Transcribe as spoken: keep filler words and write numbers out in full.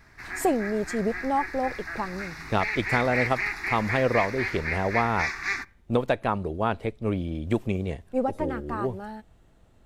สิ่งมีชีวิตนอกโลกอีกครั้งหนึ่งครับอีกครั้งแล้วนะครับทำให้เราได้เห็นนะว่านวัตกรรมหรือว่าเทคโนโลยียุคนี้เนี่ยวิวัฒนาการมาก